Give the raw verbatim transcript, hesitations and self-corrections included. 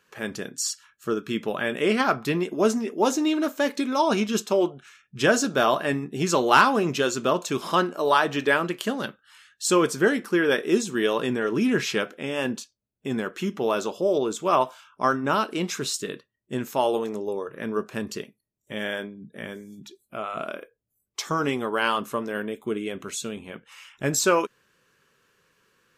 repentance for the people. And Ahab didn't wasn't wasn't even affected at all. He just told Jezebel, and he's allowing Jezebel to hunt Elijah down to kill him. So it's very clear that Israel, in their leadership and in their people as a whole as well, are not interested in following the Lord and repenting and and uh, turning around from their iniquity and pursuing him. And so